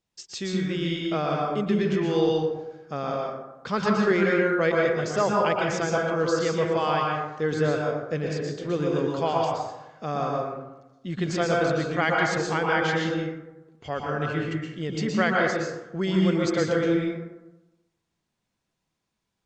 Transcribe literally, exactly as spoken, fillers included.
to the uh, individual uh, content creator, right? Like myself, I can sign up for a CMify. There's a, and it's, it's really low cost. Um, you can sign up as a big practice, so I'm actually a partner in a huge E N T practice. We, when we start doing